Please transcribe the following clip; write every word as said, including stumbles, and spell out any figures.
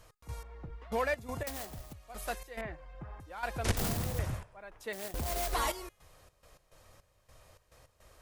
थोड़े झूठे हैं पर सच्चे हैं यार, कमी पर अच्छे हैं।